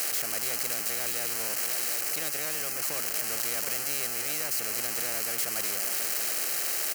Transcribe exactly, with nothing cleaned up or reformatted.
Ella María, quiero entregarle algo, quiero entregarle lo mejor, lo que aprendí en mi vida, se lo quiero entregar acá a Villa María.